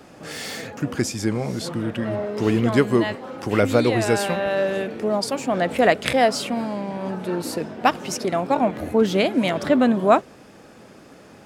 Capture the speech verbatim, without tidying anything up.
Plus précisément, est-ce que vous pourriez nous dire appui, pour la valorisation euh, Pour l'instant, je suis en appui à la création de ce parc, puisqu'il est encore en projet, mais en très bonne voie.